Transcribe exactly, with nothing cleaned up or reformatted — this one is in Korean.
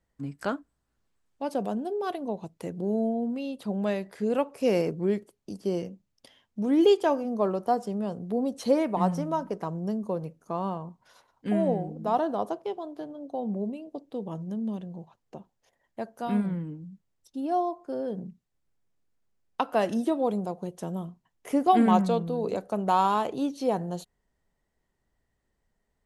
아닐까? 맞아, 맞는 말인 것 같아. 몸이 정말 그렇게 물, 이게 물리적인 걸로 따지면 몸이 제일 음, 마지막에 남는 거니까, 어, 음, 나를 나답게 만드는 건 몸인 것도 맞는 말인 것 같다. 약간 음, 기억은 아까 잊어버린다고 했잖아. 그것마저도 음, 약간 나이지 않나